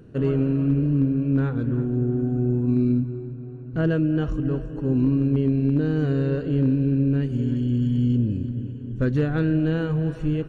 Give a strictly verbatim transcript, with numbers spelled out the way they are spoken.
معلوم ألم نخلقكم من ماء مهين فجعلناه في